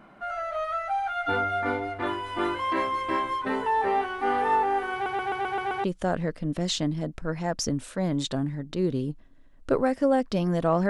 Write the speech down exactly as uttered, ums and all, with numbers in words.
She thought her confession had perhaps infringed on her duty, but recollecting that all her